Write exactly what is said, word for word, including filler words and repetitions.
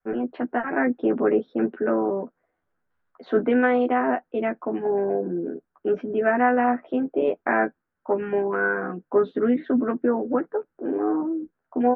comida chatarra que, por ejemplo, su tema era, era como mm, incentivar a la gente a como a construir su propio huerto, como, como